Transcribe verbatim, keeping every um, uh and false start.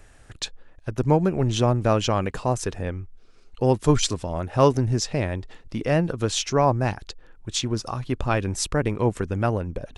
At the moment when Jean Valjean accosted him, old Fauchelevent held in his hand the end of a straw mat which he was occupied in spreading over the melon bed.